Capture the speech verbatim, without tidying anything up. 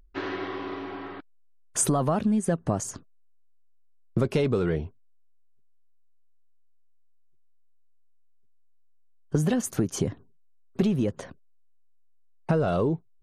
Словарный запас. Vocabulary. Здравствуйте. Привет. Hello.